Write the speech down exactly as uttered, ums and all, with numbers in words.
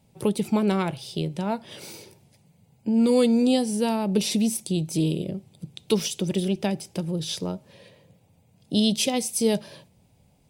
против монархии, да, но не за большевистские идеи, то, что в результате-то вышло. И часть